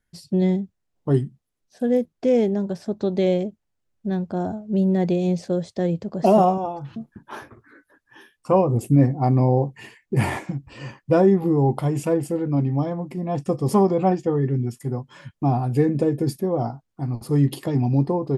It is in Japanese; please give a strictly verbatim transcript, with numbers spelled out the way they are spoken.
ですね。はい。それって、なんか外で、なんかみんなで演奏したりとかするんですああ、か？そうですね。あの、ライブを開催するのに前向きな人とそうでない人がいるんですけど、まあ、全体としては、あの、そういう機会も持とうと